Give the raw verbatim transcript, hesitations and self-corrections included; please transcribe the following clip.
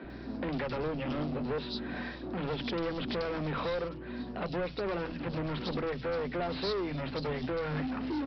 en Cataluña, ¿no? Entonces nosotros creíamos que era la mejor apuesta para nuestro proyecto de clase y nuestro proyecto de adaptación.